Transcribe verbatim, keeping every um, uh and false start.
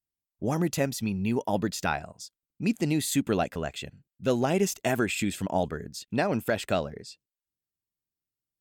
Warmer temps mean new Allbirds styles. Meet the new Superlight collection, the lightest ever shoes from Allbirds, now in fresh colors.